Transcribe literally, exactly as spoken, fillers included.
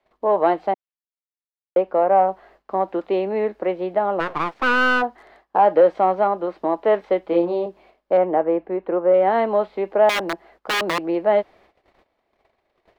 Au vingt-cinq décora, quand tout ému le président l'embrassa. À deux cents ans, doucement elle s'éteignit. Elle n'avait pu trouver un mot suprême comme il lui vint.